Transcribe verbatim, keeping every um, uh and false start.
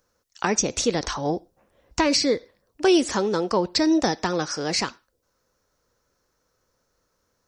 而且剃了头，但是未曾能够真的当了和尚。